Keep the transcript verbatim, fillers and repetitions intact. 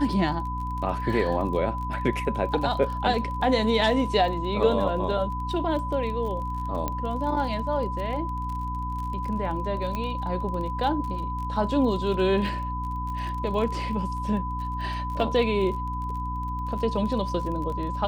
이야. 아 그게 영화인 거야? 이렇게 다 끝났어요? 아, 아, 아니 아니 아니지 아니지 이거는 어, 완전 어. 초반 스토리고 어. 그런 상황에서 이제 이 근데 양자경이 알고 보니까 이 다중 우주를 멀티버스 갑자기 어. 갑자기 정신 없어지는 거지.